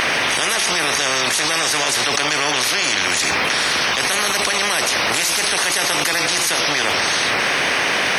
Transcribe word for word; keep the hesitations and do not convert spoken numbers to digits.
Для нас мир это всегда назывался только миром лжи и иллюзий. Это надо понимать. Есть те, кто хотят отгородиться от мира.